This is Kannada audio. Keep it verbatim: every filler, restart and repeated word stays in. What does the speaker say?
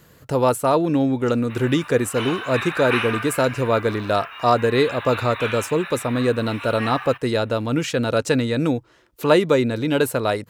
ಅಥವಾ ಸಾವು ನೋವುಗಳನ್ನು ದೃಢೀಕರಿಸಲು ಅಧಿಕಾರಿಗಳಿಗೆ ಸಾಧ್ಯವಾಗಲಿಲ್ಲ, ಆದರೆ ಅಪಘಾತದ ಸ್ವಲ್ಪ ಸಮಯದ ನಂತರ ನಾಪತ್ತೆಯಾದ ಮನುಷ್ಯನ ರಚನೆಯನ್ನು ಫ್ಲೈಬೈನಲ್ಲಿ ನಡೆಸಲಾಯಿತು.